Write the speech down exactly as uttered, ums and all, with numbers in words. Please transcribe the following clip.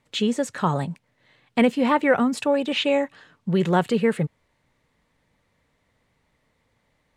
Jesus Calling. And if you have your own story to share, we'd love to hear from you.